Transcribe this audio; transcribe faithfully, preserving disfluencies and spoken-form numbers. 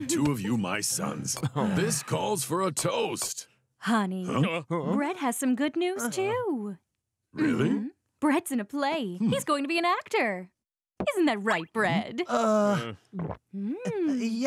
Two of you my sons. This calls for a toast. Honey, huh? Brett has some good news, too. Really? Mm-hmm. Brett's in a play. Hmm. He's going to be an actor. Isn't that right, Brett? Uh, mm. yeah.